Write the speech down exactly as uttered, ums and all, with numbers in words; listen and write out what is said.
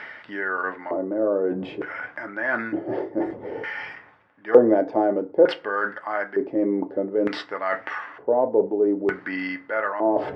year of my marriage. And then, during that time at Pittsburgh, I became convinced that I probably would be better off